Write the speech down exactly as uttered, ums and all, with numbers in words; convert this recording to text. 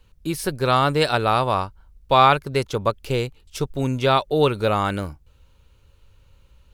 इस ग्रांऽ दे अलावा पार्क दे चबक्खै छपुंजा होर ग्रांऽ न।